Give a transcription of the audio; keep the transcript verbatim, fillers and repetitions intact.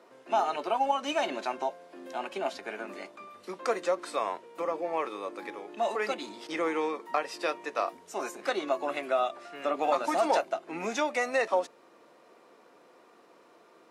まああのドラゴンワールド以外にもちゃんとあの機能してくれるんで。うっかりジャックさんドラゴンワールドだったけど、まあうっかりいろいろあれしちゃってた。そうですね、うっかり今この辺がドラゴンワールドになっちゃった。無条件で倒し